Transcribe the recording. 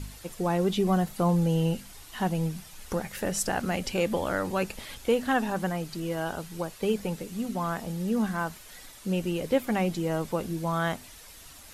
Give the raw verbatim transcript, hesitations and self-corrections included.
Like, why would you want to film me having breakfast at my table? Or like, they kind of have an idea of what they think that you want, and you have maybe a different idea of what you want.